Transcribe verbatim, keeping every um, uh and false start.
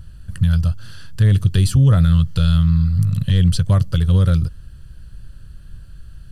nii-öelda tegelikult ei suurenenud eelmise kvartaliga võrrelda.